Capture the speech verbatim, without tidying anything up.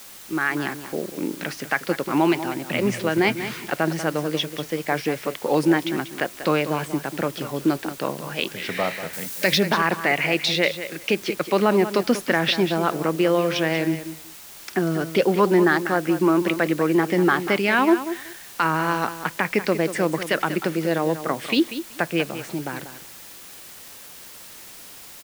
má nejakú, proste takto to má momentálne premyslené a tam sme sa dohodli, že v podstate každú jej fotku označím a t- to je vlastne tá protihodnota toho, hej. Takže barter, hej. Takže barter, hej, čiže keď podľa mňa toto strašne veľa urobilo, že uh, tie úvodné náklady v mojom prípade boli na ten materiál a, a takéto veci, lebo chcem, aby to vyzeralo profi, tak je vlastne barter.